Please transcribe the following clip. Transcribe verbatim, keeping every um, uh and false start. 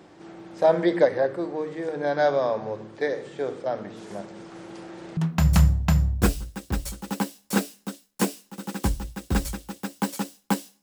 賛美歌ひゃくごじゅうななばんをもって主を賛美します。